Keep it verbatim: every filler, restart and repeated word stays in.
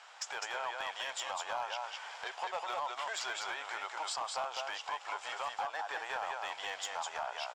extérieur des liens du mariage est probablement plus élevé que le pourcentage des couples vivant à l'intérieur des liens du mariage.